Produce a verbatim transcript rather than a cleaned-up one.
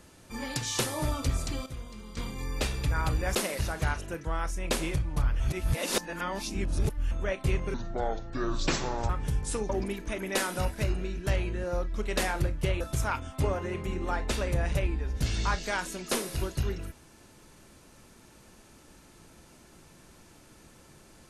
Make sure it's good. Now let's hash, I got to grind and get mine. Big cash, then I don't ship to wreck it, but it's about this time. So owe me, pay me now, don't pay me later. Crooked alligator top, well they be like player haters. I got some two for three.